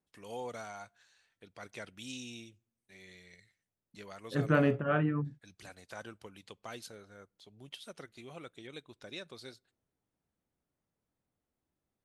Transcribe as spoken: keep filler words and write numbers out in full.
Explora, el Parque Arví, eh, llevarlos El a la, planetario. el planetario, el pueblito paisa, o sea, son muchos atractivos a los que a ellos les gustaría. Entonces,